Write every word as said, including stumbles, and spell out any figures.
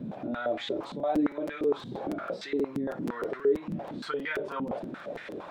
Uh, sliding windows, uh, seating here for three. So you got double.